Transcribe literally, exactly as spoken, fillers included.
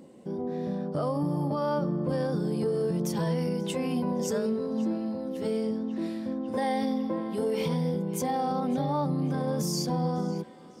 Oh, what will your tired dreams unveil? Let your head down on the soft